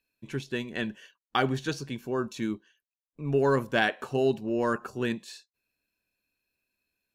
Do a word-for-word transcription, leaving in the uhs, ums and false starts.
interesting, and I was just looking forward to more of that Cold War Clint